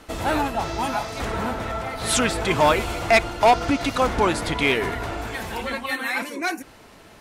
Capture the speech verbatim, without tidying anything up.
সৃষ্টি হয় এক অপ্ৰীতিকৰ পৰিস্থিতিৰ।